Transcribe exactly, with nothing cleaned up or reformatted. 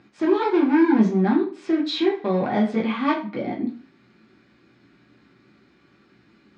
Somehow the room was not so cheerful as it had been.